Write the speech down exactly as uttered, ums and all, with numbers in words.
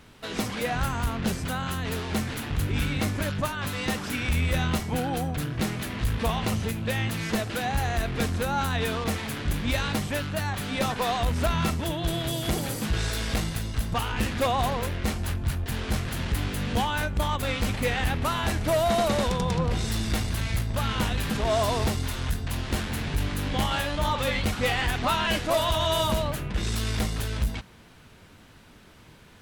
Я не знаю, і при пам'яті я був. Кожен день себе питаю, як же так його забув. Пальто, моє новеньке пальто, пальто, моє новеньке пальто.